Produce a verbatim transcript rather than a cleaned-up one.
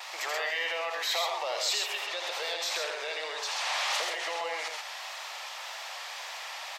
Drag it out or something. Uh, see if you can get the band started anyways. I'm going to go in.